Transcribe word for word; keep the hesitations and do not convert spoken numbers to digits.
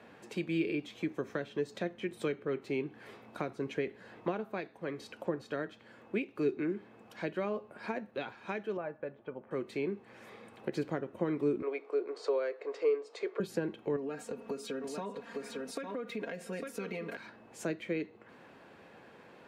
T B H Q for freshness, textured soy protein concentrate, modified cornstarch, wheat gluten, hydro hyd uh, hydrolyzed vegetable protein, which is part of corn gluten, wheat gluten, soy, contains two percent or less of glycerin, salt, of glycerin, soy protein isolate, sodium citrate,